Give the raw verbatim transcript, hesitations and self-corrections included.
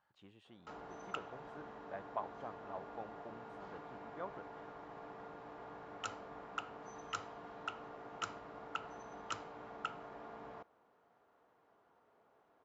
其实是以这个基本工资来保障劳工工资的最低标准。